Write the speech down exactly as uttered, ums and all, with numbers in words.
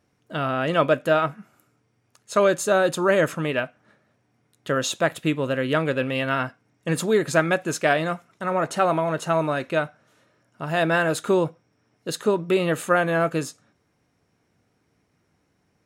Uh, you know, but, uh, so it's, uh, it's rare for me to, to respect people that are younger than me, and, uh, and it's weird, because I met this guy, you know, and I want to tell him, I want to tell him, like, uh, oh, hey, man, it was cool, it's cool being your friend, you know, because